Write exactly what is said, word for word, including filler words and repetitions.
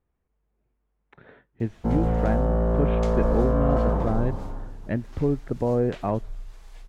His new friend pushed the owner aside and pulled the boy out